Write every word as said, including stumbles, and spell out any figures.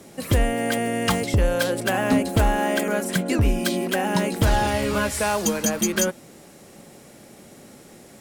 Infectious like virus, you be like virus. What have you done?